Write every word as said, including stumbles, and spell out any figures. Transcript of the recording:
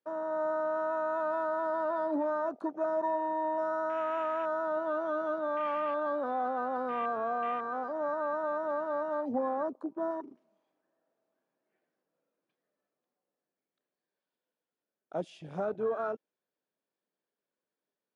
الله أكبر الله أكبر أشهد أن